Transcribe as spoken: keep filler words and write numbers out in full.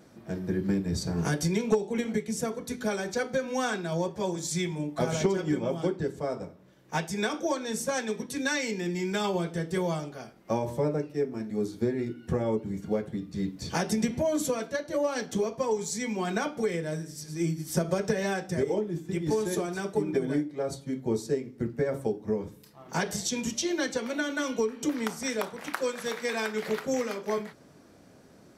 and remain a son. I've shown you, I've got a father. Our father came and he was very proud with what we did. The only thing he said in the week last week was saying, prepare for growth.